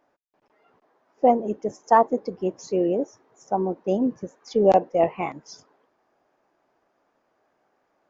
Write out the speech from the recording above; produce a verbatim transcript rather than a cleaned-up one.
When it started to get serious, some of them just threw up their hands.